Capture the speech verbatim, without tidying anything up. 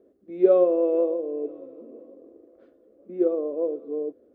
بیا بیا